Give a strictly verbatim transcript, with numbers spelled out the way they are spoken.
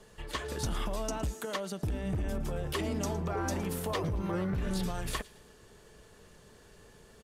There's a whole lot of girls up in here, but ain't nobody fuck with my bitch, my